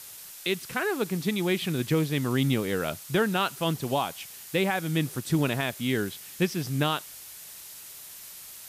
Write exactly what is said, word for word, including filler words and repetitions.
it's kind of a continuation of the Jose Mourinho era. They're not fun to watch. They haven't been for two and a half years. This is not